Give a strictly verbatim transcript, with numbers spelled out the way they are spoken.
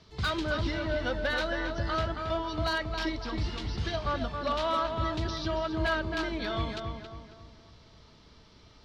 I'm the king of the ballads, on a bowl like Keaton, still on the floor, then you're sure not me.